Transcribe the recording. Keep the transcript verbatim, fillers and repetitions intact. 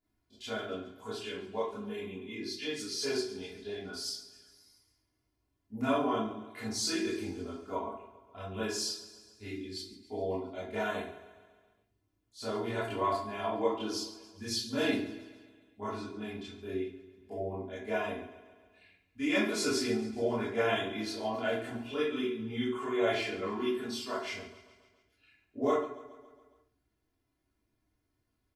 to turn the question of what the meaning is. Jesus says to Nicodemus, no one can see the kingdom of God unless he is born again. So we have to ask now, what does this mean? What does it mean to be born again? The emphasis in born again is on a completely new creation, a reconstruction. What